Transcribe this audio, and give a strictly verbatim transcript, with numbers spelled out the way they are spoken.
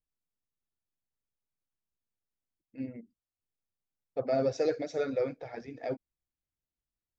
مم. طب انا بسألك مثلا لو انت حزين قوي